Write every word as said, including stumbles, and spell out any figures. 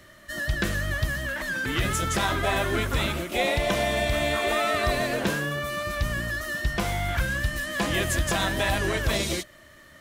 It's a time that we think again. It's a time that we think again.